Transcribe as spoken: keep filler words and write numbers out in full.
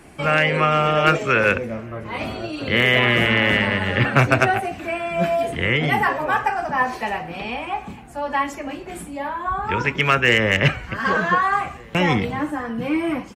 ございます。えー。新庄関です。皆さん困ったことがあったらね、相談してもいいですよ。定石まで。はい。じゃあ皆さんね。